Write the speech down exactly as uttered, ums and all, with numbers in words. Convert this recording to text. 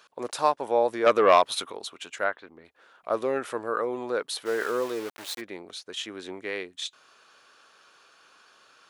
On the top of all the other obstacles which attracted me, I learned from her own lips very early in the proceedings that she was engaged.